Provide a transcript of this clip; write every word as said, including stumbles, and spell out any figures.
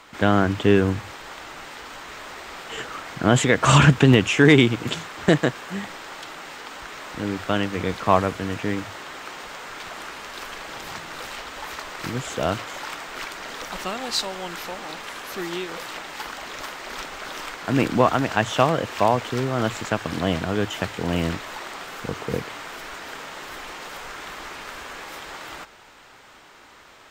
Done too. Unless you got caught up in the tree. It'd be funny if it got caught up in the tree. This sucks. I thought I saw one fall for you. I mean, well, I mean, I saw it fall too, unless it's up on land. I'll go check the land real quick.